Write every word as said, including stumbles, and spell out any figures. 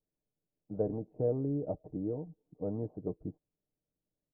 Vermicelli a trio, or musical piece